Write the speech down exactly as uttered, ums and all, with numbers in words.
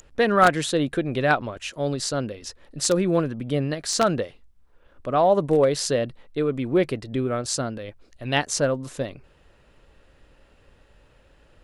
Ben Rogers said he couldn't get out much, only Sundays, and so he wanted to begin next Sunday. But all the boys said it would be wicked to do it on Sunday, and that settled the thing.